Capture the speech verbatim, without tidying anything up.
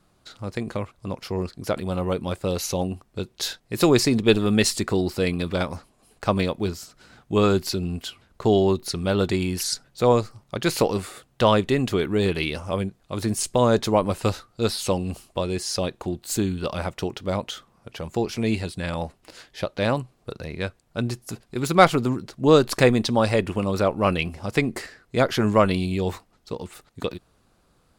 I think. I'm not sure exactly when I wrote my first song, but it's always seemed a bit of a mystical thing about coming up with words and chords and melodies. So I just sort of dived into it, really. I mean, I was inspired to write my first song by this site called Zoo that I have talked about, which unfortunately has now shut down, but there you go. And it, it was a matter of the, the words came into my head when I was out running. I think the action of running, you're sort of, you've got